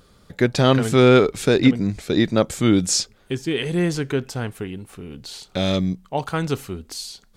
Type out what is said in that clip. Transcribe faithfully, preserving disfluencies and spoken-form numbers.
Good time coming, for, for coming, eating, for eating up foods. It's, it is a good time for eating foods. Um, All kinds of foods.